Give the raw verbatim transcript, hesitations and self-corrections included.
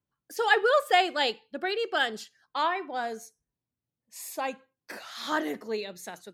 So I will say, like, the Brady Bunch, I was psychotically obsessed with